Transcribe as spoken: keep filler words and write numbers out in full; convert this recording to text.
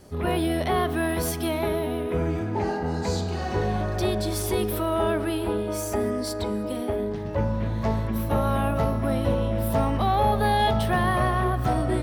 Were you ever scared? Were you ever scared? Did you seek for reasons to get far away from all the traveling?